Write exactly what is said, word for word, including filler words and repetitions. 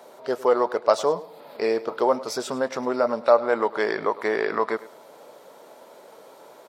qué fue lo que pasó, eh, porque bueno, entonces es un hecho muy lamentable lo que, lo que, lo que